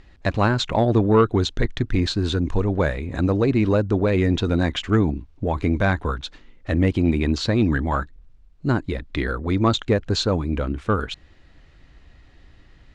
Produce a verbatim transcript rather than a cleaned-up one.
At last all the work was picked to pieces and put away, and the lady led the way into the next room, walking backwards, and making the insane remark, "Not yet, dear, we must get the sewing done first."